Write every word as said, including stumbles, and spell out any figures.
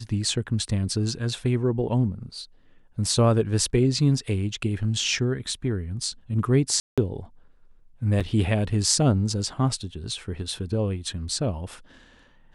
these circumstances as favorable omens, and saw that Vespasian's age gave him sure experience and great skill, and that he had his sons as hostages for his fidelity to himself,